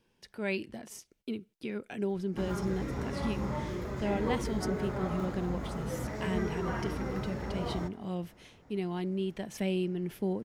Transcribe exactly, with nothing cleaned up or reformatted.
It's great. That's, you know, you're an awesome person. That's, that's you. There are less awesome people who are going to watch this and have a different interpretation of, you know, I need that fame and fortune